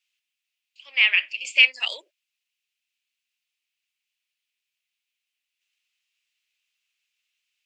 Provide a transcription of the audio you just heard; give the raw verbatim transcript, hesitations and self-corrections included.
Hôm nào rảnh chị đi xem thử.